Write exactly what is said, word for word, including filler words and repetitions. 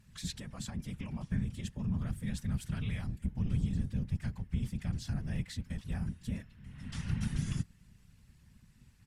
Ξεσκέπασαν κύκλωμα παιδικής πορνογραφίας στην Αυστραλία. Υπολογίζεται ότι κακοποιήθηκαν σαράντα έξι παιδιά και